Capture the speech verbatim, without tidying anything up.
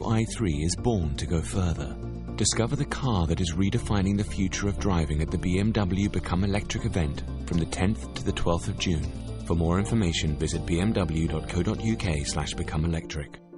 i three is born to go further. Discover the car that is redefining the future of driving at the B M W Become Electric event from the tenth to the twelfth of June. For more information, visit b m w dot co dot u k slash become electric.